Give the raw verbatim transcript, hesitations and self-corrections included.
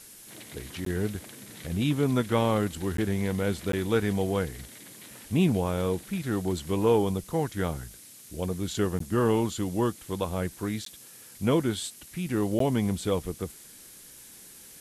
They jeered, and even the guards were hitting him as they led him away. Meanwhile, Peter was below in the courtyard. One of the servant girls who worked for the high priest noticed Peter warming himself at the